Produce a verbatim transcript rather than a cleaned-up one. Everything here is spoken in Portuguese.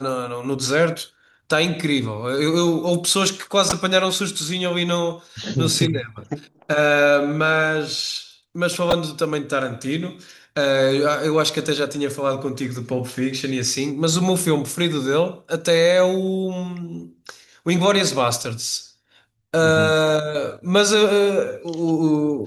no, no- no deserto, está incrível. Eu, eu- houve pessoas que quase apanharam um sustozinho ali no, no cinema. Uh, mas, mas falando também de Tarantino, uh, eu eu acho que até já tinha falado contigo do Pulp Fiction e assim, mas o meu filme preferido dele até é o, o Inglourious Basterds. Uhum. Uh, mas uh, o,